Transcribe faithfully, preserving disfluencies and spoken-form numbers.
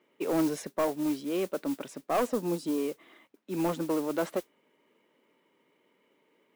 И он засыпал в музее, потом просыпался в музее, и можно было его достать.